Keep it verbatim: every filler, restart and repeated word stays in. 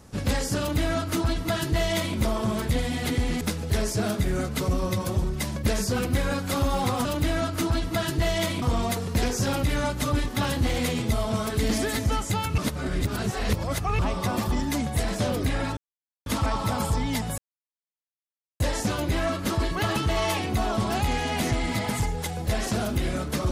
There's a miracle with my name on it. There's a miracle. There's a miracle. A miracle with my name on it. There's a miracle with my name on it. I can feel it. There's a miracle. I can see it. There's a miracle with my name on it. There's a miracle.